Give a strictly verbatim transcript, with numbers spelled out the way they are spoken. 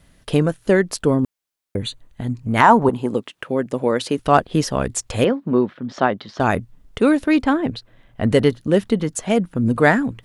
came a third storm, and now when he looked toward the horse, he thought he saw its tail move from side to side two or three times, and that it lifted its head from the ground.